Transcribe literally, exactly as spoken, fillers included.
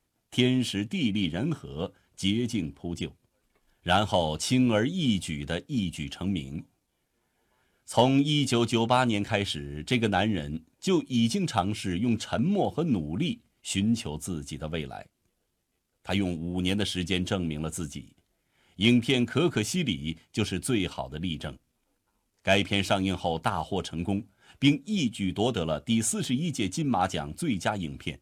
天时地利人和，捷径铺就，然后轻而易举地一举成名。从一九九八年开始，这个男人就已经尝试用沉默和努力寻求自己的未来。他用五年的时间证明了自己，影片《可可西里》就是最好的例证。该片上映后大获成功，并一举夺得了第四十一届金马奖最佳影片。